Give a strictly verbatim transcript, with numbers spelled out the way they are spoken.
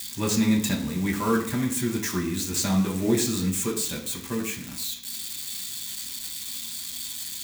Listening intently, we heard coming through the trees the sound of voices and footsteps approaching us.